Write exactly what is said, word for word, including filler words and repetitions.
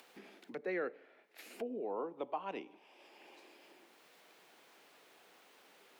but they are for the body.